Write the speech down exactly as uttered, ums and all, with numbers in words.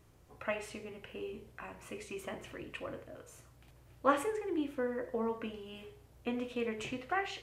price you're going to pay um, sixty cents for each one of those. Last thing is going to be for Oral-B Indicator toothbrush.